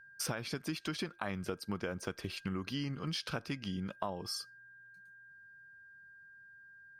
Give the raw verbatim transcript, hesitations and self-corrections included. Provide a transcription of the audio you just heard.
zeichnet sich durch den Einsatz modernster Technologien und Strategien aus.